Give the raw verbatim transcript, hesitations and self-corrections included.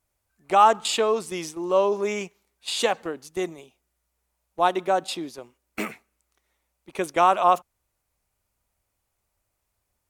God chose these lowly shepherds, didn't he? Why did God choose them? Because God often